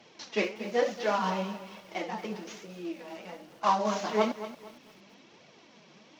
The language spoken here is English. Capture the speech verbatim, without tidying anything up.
straight, just dry and nothing to see, right? And hours, right?